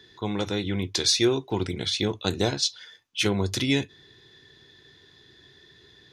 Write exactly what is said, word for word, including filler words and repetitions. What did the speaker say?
com la de ionització, coordinació, enllaç, geometria...